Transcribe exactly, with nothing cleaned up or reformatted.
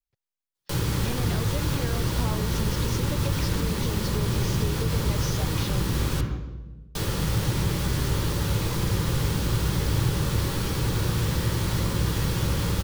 In an open peril policy, specific exclusions will be stated in this section.